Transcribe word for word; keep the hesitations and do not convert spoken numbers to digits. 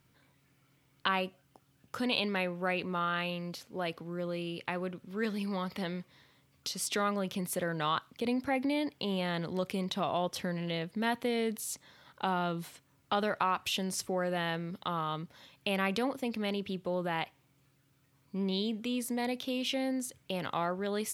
I couldn't in my right mind, like really, I would really want them to strongly consider not getting pregnant and look into alternative methods of other options for them. Um, and I don't think many people that need these medications and are really